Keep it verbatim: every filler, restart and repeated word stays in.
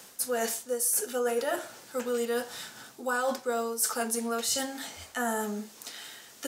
with this Weleda or Weleda Wild Rose Cleansing Lotion. Um,